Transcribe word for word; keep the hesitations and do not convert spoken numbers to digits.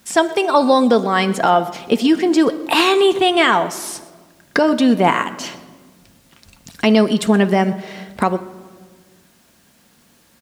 Something along the lines of, if you can do anything else, go do that. I know each one of them probably